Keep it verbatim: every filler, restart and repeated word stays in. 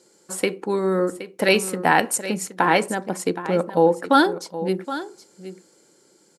Passei por três cidades principais, né? Passei por Auckland,